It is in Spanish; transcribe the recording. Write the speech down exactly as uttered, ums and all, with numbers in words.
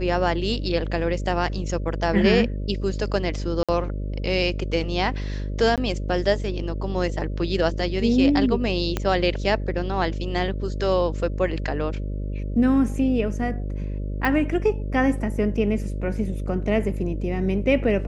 fui a Bali y el calor estaba insoportable Ajá. y justo con el sudor eh, que tenía, toda mi espalda se llenó como de salpullido. Hasta yo dije, algo Sí. me hizo alergia, pero no, al final justo fue por el calor. No, sí, o sea, a ver, creo que cada estación tiene sus pros y sus contras definitivamente, pero